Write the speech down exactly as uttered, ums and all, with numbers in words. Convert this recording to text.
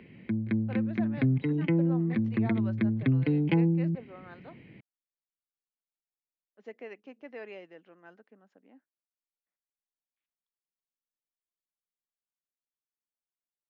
Para empezar, me, perdón, me ha intrigado bastante lo de qué, qué es del Ronaldo. O sea, ¿qué, qué, qué teoría hay del Ronaldo que no sabía?